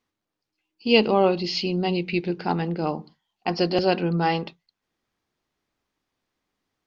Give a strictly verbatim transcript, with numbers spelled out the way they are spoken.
He had already seen many people come and go, and the desert remained